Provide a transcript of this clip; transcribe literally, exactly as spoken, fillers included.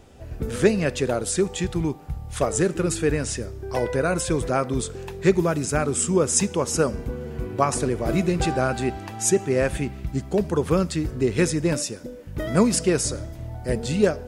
Venha tirar seu título, fazer transferência, alterar seus dados, regularizar sua situação. Basta levar identidade, C P F e comprovante de residência. Não esqueça, é dia